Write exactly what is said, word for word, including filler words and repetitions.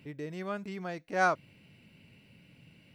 Did anyone see my cap?